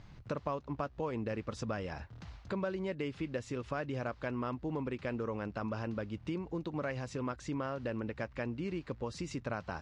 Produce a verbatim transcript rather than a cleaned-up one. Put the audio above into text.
terpaut empat poin dari Persebaya. Kembalinya David da Silva diharapkan mampu memberikan dorongan tambahan bagi tim untuk meraih hasil maksimal dan mendekatkan diri ke posisi teratas.